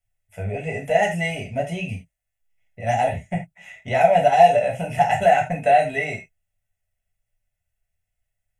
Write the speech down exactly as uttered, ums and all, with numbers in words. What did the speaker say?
فبيقول لي انت قاعد ليه ما تيجي. يعني يا عم تعالى تعالى يا عم انت قاعد ليه.